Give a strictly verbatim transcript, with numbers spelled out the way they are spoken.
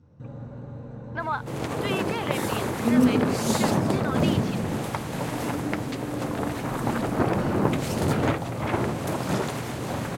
那么，对于这类饼，认为是制作力气。